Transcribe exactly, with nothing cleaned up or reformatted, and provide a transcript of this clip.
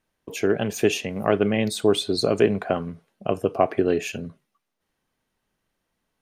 Agriculture and fishing are the main sources of income of the population.